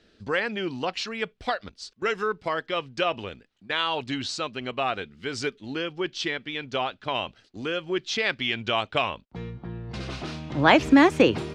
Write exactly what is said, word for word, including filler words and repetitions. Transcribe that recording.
Brand new luxury apartments, River Park of Dublin. Now do something about it. Visit live with champion dot com. live with champion dot com. Life's messy.